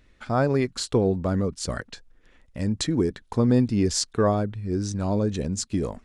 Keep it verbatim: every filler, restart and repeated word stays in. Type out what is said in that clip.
highly extolled by Mozart, and to it Clementi ascribed his knowledge and skill.